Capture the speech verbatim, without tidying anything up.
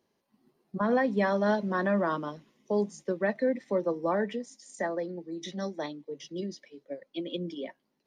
Malayala Manorama holds the record for the largest selling regional language newspaper in India.